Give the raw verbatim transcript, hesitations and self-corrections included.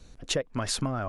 I checked my smile.